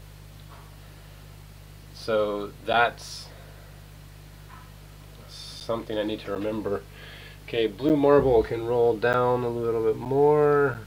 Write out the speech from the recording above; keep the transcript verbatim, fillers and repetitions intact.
So that's something I need to remember. Okay, blue marble can roll down a little bit more.